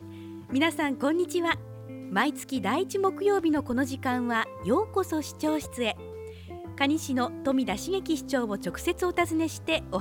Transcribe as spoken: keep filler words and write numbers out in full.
皆さんこんにちは。毎月第一木曜日のこの時間はようこそ市長室へ。蟹市の富田茂樹市長を直接お尋ねしてお